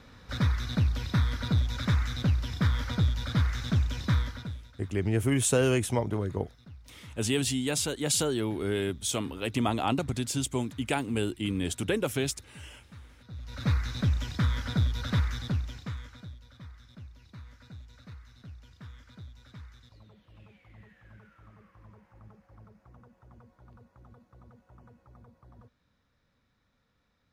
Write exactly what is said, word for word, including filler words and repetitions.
Jeg glemte. Jeg følte stadigvæk, som om det var i går. Altså jeg vil sige, jeg sad, jeg sad jo øh, som rigtig mange andre på det tidspunkt i gang med en øh, studenterfest.